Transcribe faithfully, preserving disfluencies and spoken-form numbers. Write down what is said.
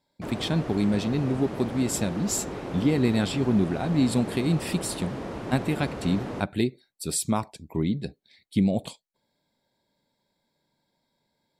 Fiction pour imaginer de nouveaux produits et services liés à l'énergie renouvelable et ils ont créé une fiction interactive appelée The Smart Grid qui montre